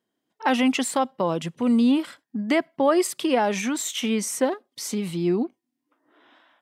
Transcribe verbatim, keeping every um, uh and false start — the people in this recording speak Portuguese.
a gente só pode punir depois que a justiça civil